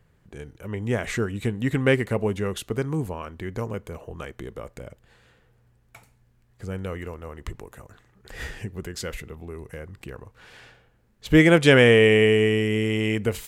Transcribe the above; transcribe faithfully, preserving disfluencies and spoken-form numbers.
And I mean, yeah, sure, you can you can make a couple of jokes, but then move on, dude. Don't let the whole night be about that. Because I know you don't know any people of color, with the exception of Lou and Guillermo. Speaking of Jimmy, the